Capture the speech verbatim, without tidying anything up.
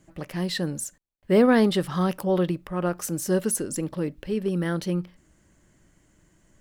applications. Their range of high-quality products and services include P V mounting,